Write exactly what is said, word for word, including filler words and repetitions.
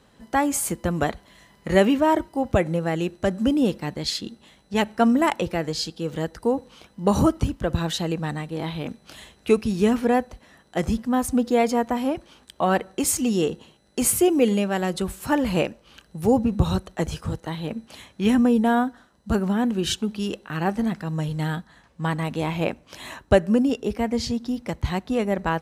सत्ताईस सितंबर रविवार को पड़ने वाली पद्मिनी एकादशी या कमला एकादशी के व्रत को बहुत ही प्रभावशाली माना गया है, क्योंकि यह व्रत अधिक मास में किया जाता है और इसलिए इससे मिलने वाला जो फल है वो भी बहुत अधिक होता है। यह महीना भगवान विष्णु की आराधना का महीना माना गया है। पद्मिनी एकादशी की कथा की अगर बात